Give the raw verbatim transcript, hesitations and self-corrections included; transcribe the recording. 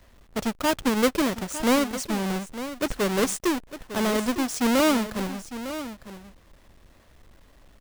But he caught me looking at the snow this morning. It was misty, and I didn't see no one coming.